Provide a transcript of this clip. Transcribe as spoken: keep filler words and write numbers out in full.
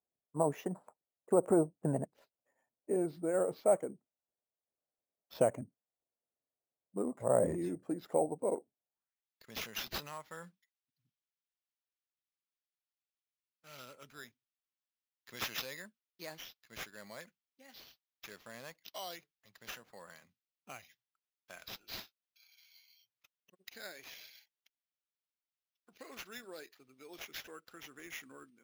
Motion to approve the minutes. Is there a second? Second. Luke, all right. Can you please call the vote? Commissioner Schützenhofer? Uh, agree. Commissioner Sager? Yes. Commissioner Graham-White? Yes. Chair Franek? Aye. And Commissioner Forehand? Aye. Passes. Okay. Proposed rewrite for the Village Historic Preservation Ordinance.